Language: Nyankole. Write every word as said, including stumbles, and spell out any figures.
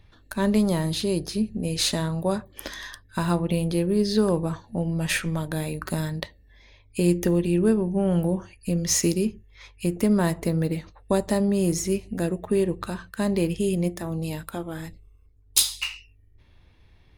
kandi enyanja egi neshangwa aha burengye bw'eizooba omu mashuma ga Uganda. Eyetoreirwe ebibungo, emisiri etematemire kukwata amaizi garikwiruka kandi eri haihi n'etawuni ya Kabale.